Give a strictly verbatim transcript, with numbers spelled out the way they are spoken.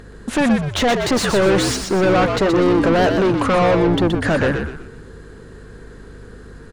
Clifford checked his horse reluctantly and gallantly crawled into the cutter.